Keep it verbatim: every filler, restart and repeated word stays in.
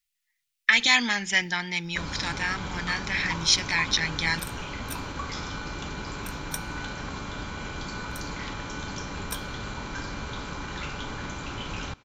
اگر من زندان نمی افتادم مانند همیشه در جنگل